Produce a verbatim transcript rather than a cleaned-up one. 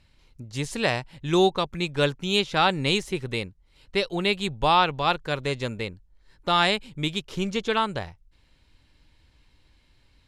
जिसलै लोक अपनी गलतियें शा नेईं सिखदे न ते उ'नें गी बार-बार करदे जंदे न तां एह् मिगी खिंझ चढ़ांदा ऐ।